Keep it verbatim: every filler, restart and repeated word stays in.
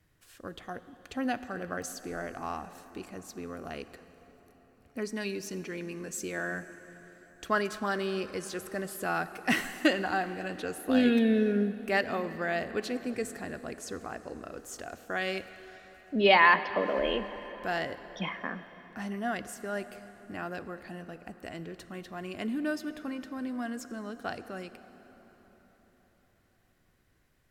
or tar- turn that part of our spirit off, because we were like, there's no use in dreaming this year. twenty twenty is just going to suck and I'm going to just like mm. get over it, which I think is kind of like survival mode stuff, right? Yeah, totally. But yeah, I don't know. I just feel like now that we're kind of like at the end of twenty twenty, and who knows what twenty twenty-one is going to look like. Like,